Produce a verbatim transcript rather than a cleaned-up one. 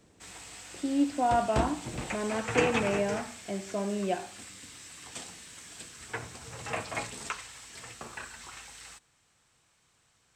Tee Tua Ba, Manasseh Meyer, and Sonny Yap.